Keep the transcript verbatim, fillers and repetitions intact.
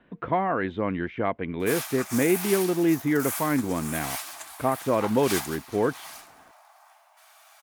A car is on your shopping list. It may be a little easier to find one now. Cox Automotive reports